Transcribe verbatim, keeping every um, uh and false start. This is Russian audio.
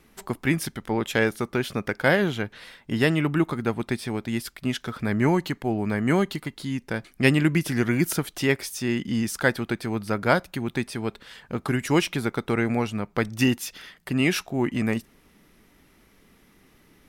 в принципе, получается точно такая же. И я не люблю, когда вот эти вот есть в книжках намеки, полунамеки какие-то. Я не любитель рыться в тексте и искать вот эти вот загадки, вот эти вот крючочки, за которые можно поддеть книжку и найти